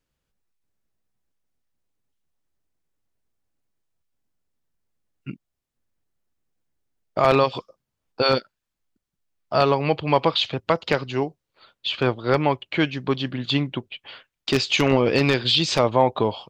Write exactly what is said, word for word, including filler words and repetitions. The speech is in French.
Alors, euh, alors moi, pour ma part, je fais pas de cardio. Je fais vraiment que du bodybuilding. Donc, question euh, énergie, ça va encore.